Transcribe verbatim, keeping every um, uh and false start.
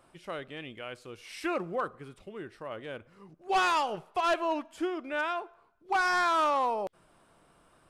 You try again, you guys, so it should work because it told me to try again. Wow, five oh two now. Wow.